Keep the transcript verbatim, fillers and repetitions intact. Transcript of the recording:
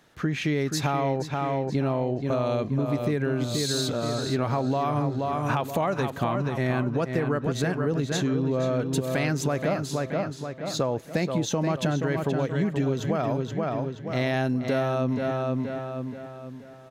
appreciates how how you know uh, movie theaters, theaters uh, you know how long, long how far they've come and what they represent really to uh, to fans like us. Like us. So thank you so much, Andre, for what you do as well. And. Um,